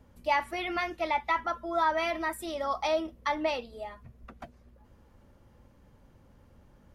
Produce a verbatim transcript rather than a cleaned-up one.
que afirman que la tapa pudo haber nacido en Almería.